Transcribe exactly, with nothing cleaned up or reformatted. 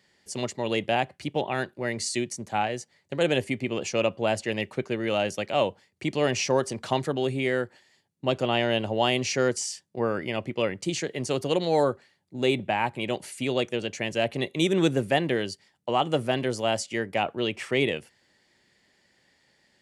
so much more laid back. People aren't wearing suits and ties. There might have been a few people that showed up last year and they quickly realized like, oh, people are in shorts and comfortable here. Michael and I are in Hawaiian shirts where, you know, people are in t-shirt. And so it's a little more laid back and you don't feel like there's a transaction. And even with the vendors, a lot of the vendors last year got really creative.